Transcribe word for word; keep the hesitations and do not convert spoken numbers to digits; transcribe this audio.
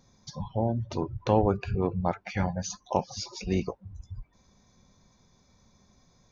It is home to Torrevieja Marchioness Officers Legal.